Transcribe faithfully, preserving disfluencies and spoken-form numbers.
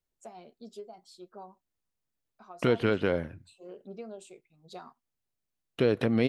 在一直在提高，好像对对对，是一定的水平这样。对，它没